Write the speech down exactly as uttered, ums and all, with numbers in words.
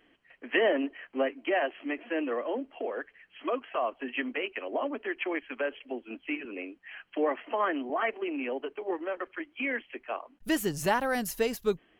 Then let guests mix in their own pork, smoked sausage, and bacon, along with their choice of vegetables and seasoning, for a fun, lively meal that they'll remember for years to come. Visit Zatarain's Facebook